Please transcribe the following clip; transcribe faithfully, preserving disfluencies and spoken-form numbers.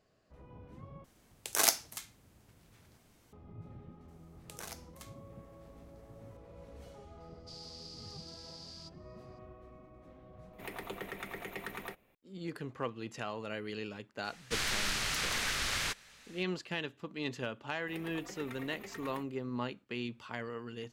You can probably tell that I really like that. The game's kind of put me into a piratey mood, so the next long game might be pyro related.